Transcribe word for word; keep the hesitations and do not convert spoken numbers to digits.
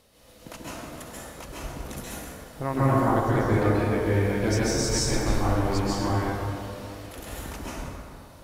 I don't know how quickly they'll get it. I guess that's the same time I was mine.